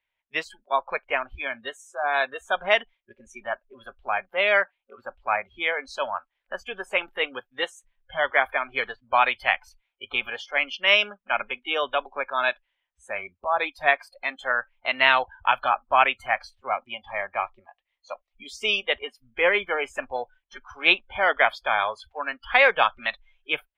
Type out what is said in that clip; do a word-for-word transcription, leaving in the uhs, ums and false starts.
This, I'll click down here in this, uh, this subhead. You can see that it was applied there, it was applied here, and so on. Let's do the same thing with this paragraph down here, this body text. It gave it a strange name, not a big deal. Double click on it, say body text, enter, and now I've got body text throughout the entire document. So you see that it's very, very simple to create paragraph styles for an entire document if